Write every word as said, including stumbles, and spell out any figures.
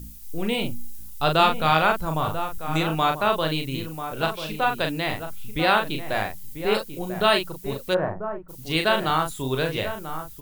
उ'नें अदाकारा थमां निर्माता बनी दी रक्षिता कन्नै ब्याह् कीता ऐ ते उं'दा इक पुत्तर ऐ जेह्‌दा नांऽ सूरज ऐ।